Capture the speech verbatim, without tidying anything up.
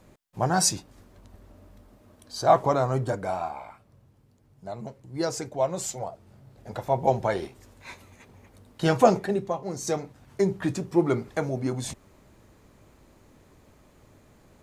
Manasi sa akwara no jaga na no wiase kwa no so a enkafa bompa ye kiemfa nkanipa ho nsem enkriti problem emobi abusu